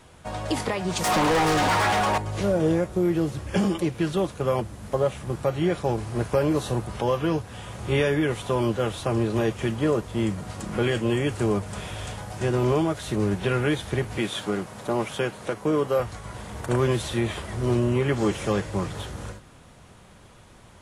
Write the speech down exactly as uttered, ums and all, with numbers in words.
И в трагическом ранении. Да, я увидел эпизод, когда он подошел, подъехал, наклонился, руку положил, и я вижу, что он даже сам не знает, что делать, и бледный вид его. Я думаю, ну, Максим, держись, крепись, говорю, потому что это такой удар вынести, ну, не любой человек может.